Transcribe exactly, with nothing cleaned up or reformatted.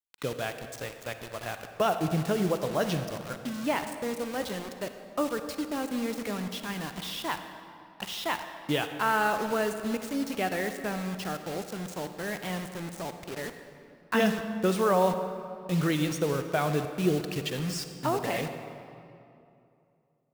go back and say exactly what happened. But we can tell you what the legends are. Yes, there's a legend that over two thousand years ago in China, a chef, a chef, yeah. uh, was mixing together some charcoal, some sulfur, and some saltpeter. Yeah, um, those were all ingredients that were found in field kitchens in okay. the day.